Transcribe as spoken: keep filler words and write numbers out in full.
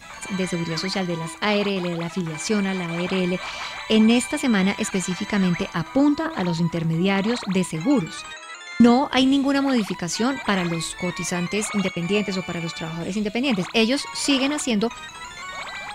de Seguridad Social, de las A R L, de la afiliación a la A R L, en esta semana específicamente apunta a los intermediarios de seguros. No hay ninguna modificación para los cotizantes independientes o para los trabajadores independientes. Ellos siguen haciendo